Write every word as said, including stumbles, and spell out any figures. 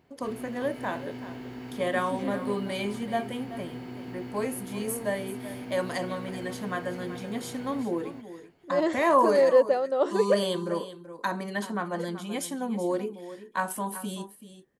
todo foi deletado. Que era uma do Neji da Tenten. Depois disso, daí era uma menina chamada Nandinha Shinomori. Até hoje, lembra até o nome? Lembro. A menina chamava Nandinha Shinomori. A fanfic